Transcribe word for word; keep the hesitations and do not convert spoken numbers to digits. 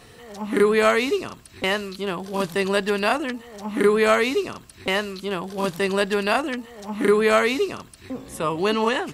here we are eating them. And, you know, one thing led to another, and here we are eating them. And, you know, one thing led to another, and here we are eating them. So win-win.